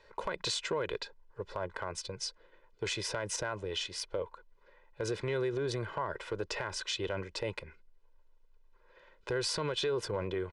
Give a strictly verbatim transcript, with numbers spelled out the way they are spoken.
"Quite destroyed it," replied Constance, though she sighed sadly as she spoke, as if nearly losing heart for the task she had undertaken. "There is so much ill to undo.